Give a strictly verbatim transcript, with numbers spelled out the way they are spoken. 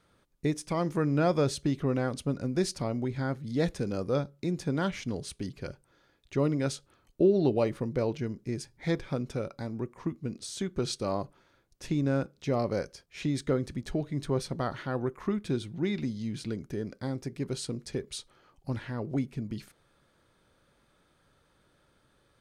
It's time for another speaker announcement, and this time we have yet another international speaker. Joining us all the way from Belgium is headhunter and recruitment superstar Tina Jarvet. She's going to be talking to us about how recruiters really use LinkedIn and to give us some tips on how we can be